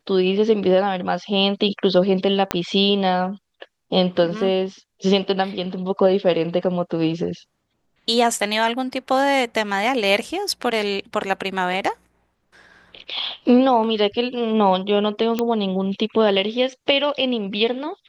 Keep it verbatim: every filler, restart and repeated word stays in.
tú dices, empiezan a haber más gente, incluso gente en la piscina, Ujú. entonces se siente un ambiente un poco diferente, como tú dices. ¿Y has tenido algún tipo de tema de alergias por el, por la primavera? No, mira que no, yo no tengo como ningún tipo de alergias, pero en invierno